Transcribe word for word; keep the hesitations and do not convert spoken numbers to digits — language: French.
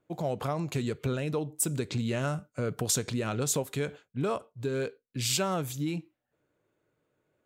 faut comprendre qu'il y a plein d'autres types de clients euh, pour ce client-là, sauf que là, de janvier